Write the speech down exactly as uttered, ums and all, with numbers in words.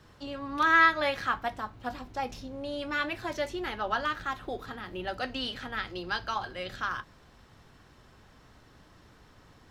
อิ่มมากเลยค่ะประจับประทับใจที่นี่มากไม่เคยเจอที่ไหนแบบว่าราคาถูกขนาดนี้แล้วก็ดีขนาดนี้มาก่อนเลยค่ะ